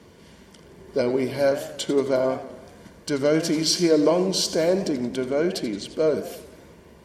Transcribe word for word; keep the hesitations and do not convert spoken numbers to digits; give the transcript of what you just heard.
Though we have two of our devotees here, long-standing devotees both,